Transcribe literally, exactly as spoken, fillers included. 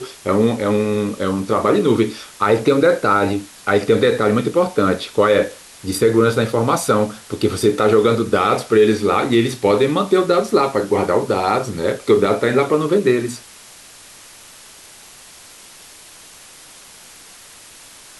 é um, é um, é um trabalho em nuvem. Aí tem um detalhe, aí tem um detalhe muito importante, qual é? De segurança da informação, porque você está jogando dados para eles lá e eles podem manter os dados lá, para guardar os dados, né? Porque o dado está indo lá para a nuvem deles.